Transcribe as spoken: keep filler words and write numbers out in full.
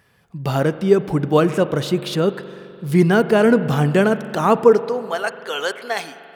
भारतीय फुटबॉलचा प्रशिक्षक विनाकारण भांडणात का पडतो मला कळत नाही.